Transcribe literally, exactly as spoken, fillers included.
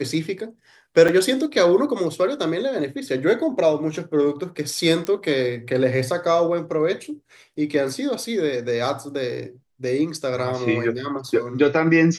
específica, pero yo siento que a uno como usuario también le beneficia. Yo he comprado muchos productos que siento que, que les he sacado buen provecho y que han sido así de, de ads de, de Ah, Instagram sí, o yo, en yo, yo Amazon. también